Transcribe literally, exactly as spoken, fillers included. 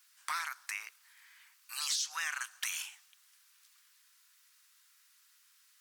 parte ni suerte.